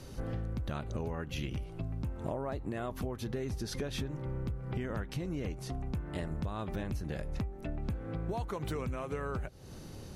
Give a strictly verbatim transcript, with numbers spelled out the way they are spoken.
dot org. All right, now for today's discussion, here are Ken Yates and Bob Vansendet. Welcome to another